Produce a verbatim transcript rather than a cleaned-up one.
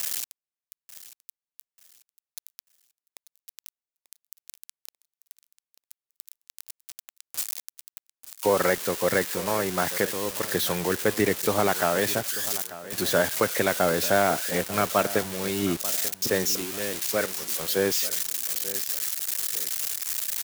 Correcto, correcto, ¿no? Y más que todo porque son golpes directos a la cabeza. Y tú sabes pues que la cabeza es una parte muy sensible del cuerpo. Entonces,